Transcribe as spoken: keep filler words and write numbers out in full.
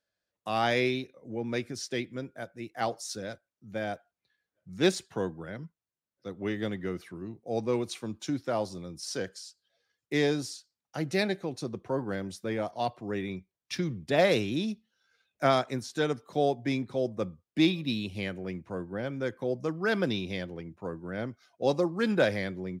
I will make a statement at the outset that this program that we're going to go through, although it's from two thousand six, is identical to the programs they are operating today. Uh, instead of called, being called the Beatty handling program, they're called the Remini handling program or the Rinda handling